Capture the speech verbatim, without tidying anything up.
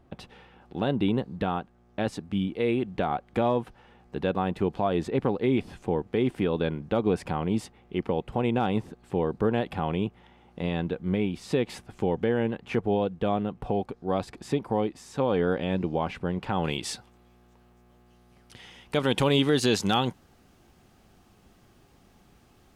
lending dot s b a dot gov. The deadline to apply is April eighth for Bayfield and Douglas counties, April twenty-ninth for Burnett County, and May sixth for Barron, Chippewa, Dunn, Polk, Rusk, Saint Croix, Sawyer, and Washburn counties. Governor Tony Evers is non